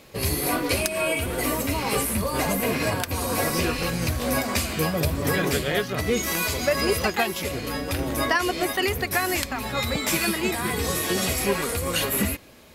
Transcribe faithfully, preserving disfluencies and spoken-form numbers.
Стаканчики. Там вот на столе стаканы, там как бы интересно.